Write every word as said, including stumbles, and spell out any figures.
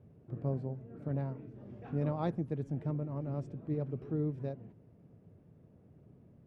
proposal for now. You know, I think that it's incumbent on us to be able to prove that